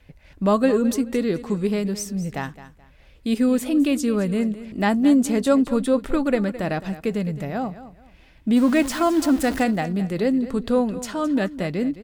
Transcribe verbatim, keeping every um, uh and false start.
먹을 음식들을 구비해 놓습니다. 이후 생계 지원은 난민 재정 보조 프로그램에 따라 받게 되는데요. 미국에 처음 정착한 난민들은 보통 처음 몇 달은